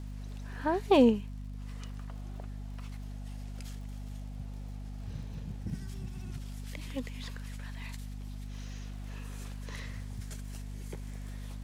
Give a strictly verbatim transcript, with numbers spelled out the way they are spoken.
Hi. There, there's